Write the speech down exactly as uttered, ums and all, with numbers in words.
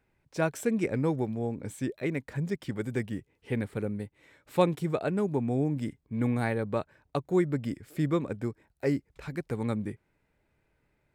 ꯆꯥꯛꯁꯪꯒꯤ ꯑꯅꯧꯕ ꯃꯑꯣꯡ ꯑꯁꯤ ꯑꯩꯅ ꯈꯟꯖꯈꯤꯕꯗꯨꯗꯒꯤ ꯍꯦꯟꯅ ꯐꯔꯝꯃꯦ; ꯐꯪꯈꯤꯕ ꯑꯅꯧꯕ ꯃꯑꯣꯡꯒꯤ ꯅꯨꯡꯉꯥꯏꯔꯕ ꯑꯀꯣꯏꯕꯒꯤ ꯐꯤꯕꯝ ꯑꯗꯨ ꯑꯩ ꯊꯥꯒꯠꯇꯕ ꯉꯝꯗꯦ ꯫